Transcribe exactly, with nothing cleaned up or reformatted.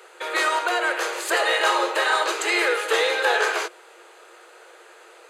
Feel better, set it all down, the tears, stay letter.